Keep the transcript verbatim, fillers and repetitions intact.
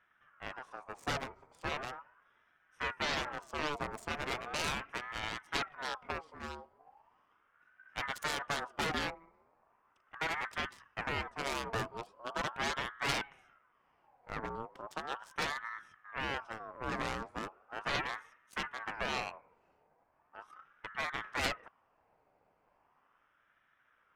Uh, this is the seventh sermon. So far in the series on the Sermon on the Mount, and uh, it's much more personal. Understand God's better. I'm going to teach a little today about this. We're going to do it back. And we'll continue to study these rules and realize that there's always something to follow. Let's begin in fact.